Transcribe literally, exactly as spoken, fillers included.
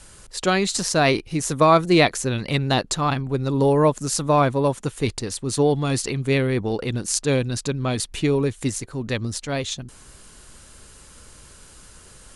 Strange to say, he survived the accident in that time when the law of the survival of the fittest was almost invariable in its sternest and most purely physical demonstration.